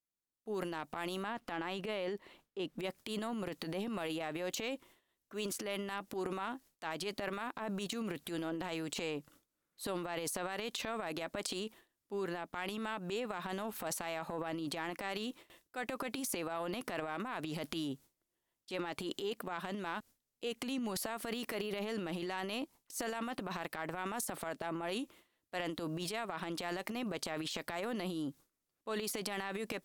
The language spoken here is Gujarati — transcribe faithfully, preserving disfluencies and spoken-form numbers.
પૂરના પાણીમાં તણાઈ ગયેલ એક વ્યક્તિનો મૃતદેહ મળી આવ્યો છે. ક્વીન્સલેન્ડના પૂરમાં તાજેતરમાં આ બીજું મૃત્યુ નોંધાયું છે. સોમવારે સવારે છ વાગ્યા પછી પૂરના પાણીમાં બે વાહનો ફસાયા હોવાની જાણકારી કટોકટી સેવાઓને કરવામાં આવી હતી, જેમાંથી એક વાહનમાં એકલી મુસાફરી કરી રહેલ મહિલાને સલામત બહાર કાઢવામાં સફળતા મળી, પરંતુ બીજા વાહન ચાલકને બચાવી શકાયો નહીં. પોલીસે જણાવ્યું કે